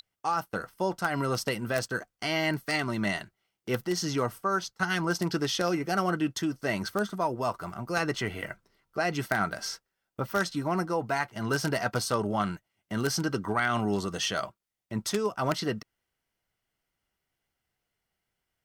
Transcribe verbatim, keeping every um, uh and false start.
author, full-time real estate investor, and family man. If this is your first time listening to the show, you're going to want to do two things. First of all, welcome. I'm glad that you're here. Glad you found us. But first, you want to go back and listen to episode one and listen to the ground rules of the show. And two, I want you to